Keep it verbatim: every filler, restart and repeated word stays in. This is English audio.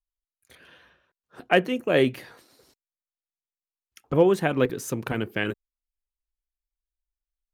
I think, like I've always had, like, a some kind of fantasy